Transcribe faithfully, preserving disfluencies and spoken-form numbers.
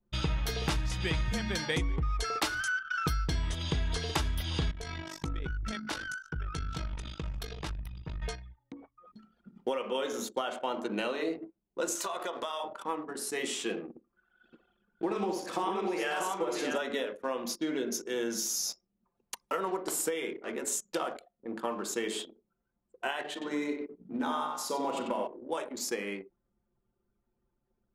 It's Big Pimpin', baby. Big Pimpin'. What up, boys? It's Flash Fontanelli. Let's talk about conversation. One of the most commonly asked questions I get from students is, I don't know what to say. I get stuck in conversation. Actually, not so much about what you say,